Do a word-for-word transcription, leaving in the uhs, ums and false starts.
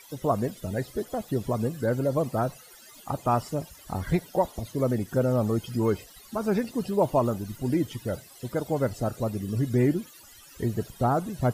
O Flamengo está na expectativa. O Flamengo deve levantar a taça, a Recopa Sul-Americana na noite de hoje. Mas a gente continua falando de política. Eu quero conversar com Adelino Ribeiro, ex-deputado, vai